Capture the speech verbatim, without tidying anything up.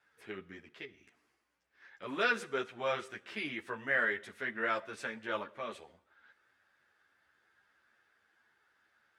who would be the key. Elizabeth was the key for Mary to figure out this angelic puzzle.